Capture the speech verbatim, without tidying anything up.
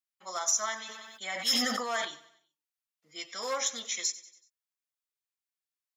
волосами и обильно говорит: «Витошничество».